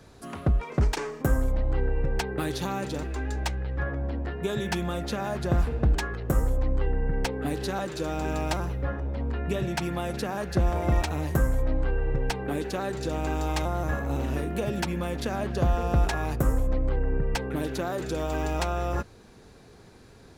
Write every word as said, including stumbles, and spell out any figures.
My charger, girl, you be my charger. My charger, girl, you be my charger. My charger, girl, you be my charger. My charger.